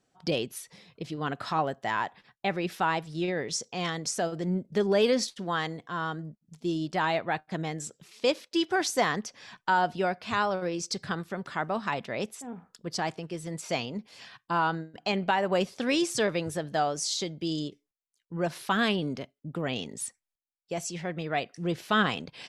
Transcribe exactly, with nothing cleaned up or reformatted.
updates, if you want to call it that, every five years. And so the, the latest one, um, the diet recommends fifty percent of your calories to come from carbohydrates, oh. which I think is insane. Um, and by the way, three servings of those should be refined grains. Yes, you heard me right, refined.